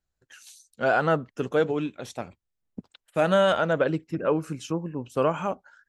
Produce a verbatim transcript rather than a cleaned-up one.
آه، انا بتلقائي بقول اشتغل. فانا انا بقالي كتير قوي في الشغل، وبصراحه